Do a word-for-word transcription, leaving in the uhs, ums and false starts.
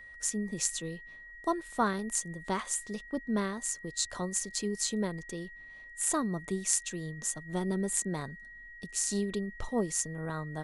in history, one finds in the vast liquid mass which constitutes humanity some of these streams of venomous men, exuding poison around them.